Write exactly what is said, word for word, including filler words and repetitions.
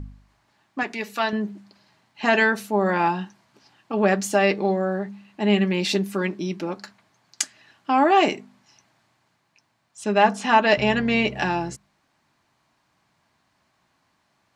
Might be a fun header for a, a website or an animation for an ebook. All right, so that's how to animate a